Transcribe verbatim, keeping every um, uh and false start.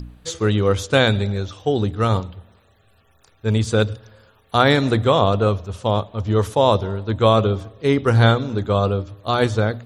where you are standing is holy ground." Then he said, "I am the God of the fa- of your father, the God of Abraham, the God of Isaac,